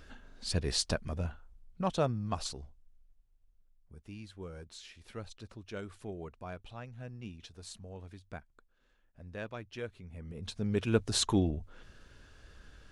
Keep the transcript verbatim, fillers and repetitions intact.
said his stepmother. "Not a muscle." With these words she thrust little Joe forward by applying her knee to the small of his back, and thereby jerking him into the middle of the school.